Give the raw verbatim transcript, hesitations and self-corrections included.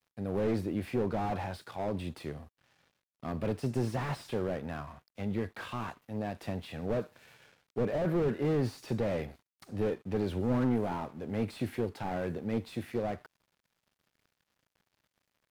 in the ways that you feel God has called you to. Um, but it's a disaster right now, and you're caught in that tension. What, whatever it is today that, that has worn you out, that makes you feel tired, that makes you feel like